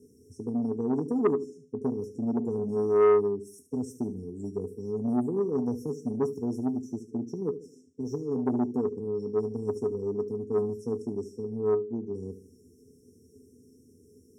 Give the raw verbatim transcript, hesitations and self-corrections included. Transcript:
Особо много аудитории, во-первых, нелегальные с простыми видов, а наивалы достаточно быстро из выдачи исключают, жалобы ли то правообладателя или там по инициативе самого Google.